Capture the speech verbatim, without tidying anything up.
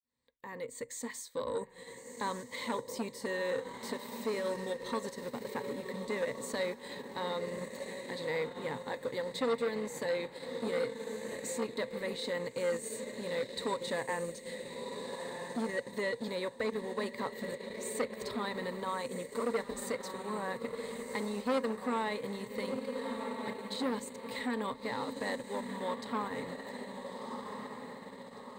and it's successful, um, helps you to to feel more positive about the fact that you can do it. So um, I don't know, yeah, I've got young children, so you know, sleep deprivation is you know torture, and you know, the you know your baby will wake up for the sixth time in a night, and you've got to be up at six for work, and you hear them cry, and you think, I just cannot get out of bed one more time.